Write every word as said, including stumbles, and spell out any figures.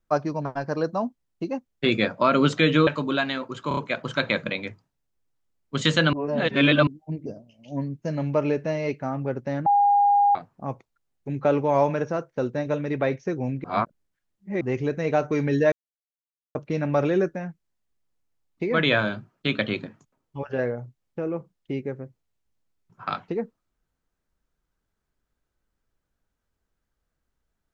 बाकी को मैं कर लेता हूँ। ठीक है। ठीक है, और उसके जो को बुलाने उसको क्या, उसका क्या करेंगे? उसी से थोड़ा नंबर ले ले लो। उनके उनसे नंबर लेते हैं, एक काम करते हैं ना। आप तुम कल को आओ मेरे साथ, चलते हैं कल मेरी बाइक से घूम हाँ, के देख लेते हैं, एक आध कोई मिल जाए, सबके नंबर ले लेते हैं। ठीक है। बढ़िया है। ठीक है, ठीक है। हो जाएगा। चलो ठीक है फिर। हाँ। ठीक है।